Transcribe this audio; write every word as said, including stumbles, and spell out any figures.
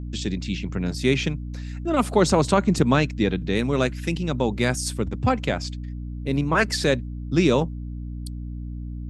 interested in teaching pronunciation. And then, of course, I was talking to Mike the other day, and we're like thinking about guests for the podcast. And Mike said, Leo,